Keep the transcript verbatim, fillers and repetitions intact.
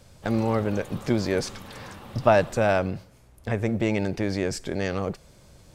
I'm more of an enthusiast, but um, I think being an enthusiast in analog